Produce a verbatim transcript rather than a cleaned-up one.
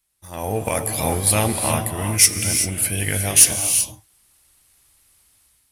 Hao war grausam, argwöhnisch und ein unfähiger Herrscher.